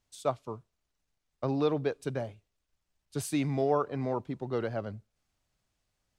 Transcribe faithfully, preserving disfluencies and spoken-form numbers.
suffer a little bit today to see more and more people go to heaven.